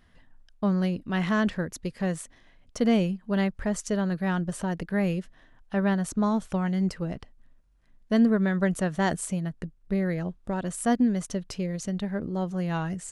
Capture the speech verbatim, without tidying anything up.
Only my hand hurts because today, when I pressed it on the ground beside the grave, I ran a small thorn into it. Then the remembrance of that scene at the burial brought a sudden mist of tears into her lovely eyes.